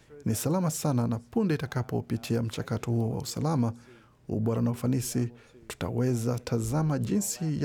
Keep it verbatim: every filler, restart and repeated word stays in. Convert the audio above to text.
Ni salama sana, na punde itakapopitia mchakato huo wa usalama, ubora na ufanisi, tutaweza tazama jinsi